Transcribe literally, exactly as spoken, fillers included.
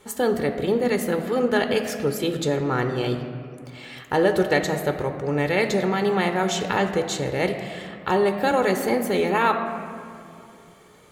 această întreprindere să vândă exclusiv Germaniei. Alături de această propunere, germanii mai aveau și alte cereri, ale căror esență era